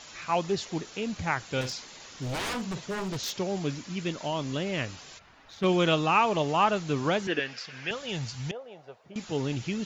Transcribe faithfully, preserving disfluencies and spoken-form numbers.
how this would impact us long before the storm was even on land. So it allowed a lot of the residents, millions, millions of people in Houston,